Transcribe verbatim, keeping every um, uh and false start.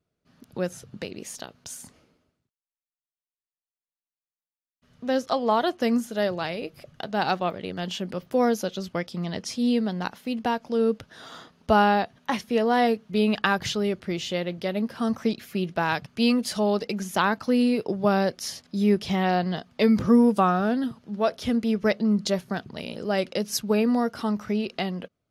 with baby steps. There's a lot of things that I like that I've already mentioned before, such as working in a team and that feedback loop. But I feel like being actually appreciated, getting concrete feedback, being told exactly what you can improve on, what can be written differently. Like, it's way more concrete and